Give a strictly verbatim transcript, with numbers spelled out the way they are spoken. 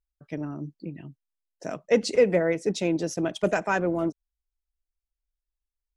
working on, you know, so it, it varies, it changes so much, but that five oh one